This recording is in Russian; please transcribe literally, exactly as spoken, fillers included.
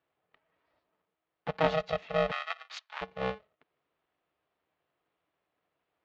Покажите фильм бесплатно.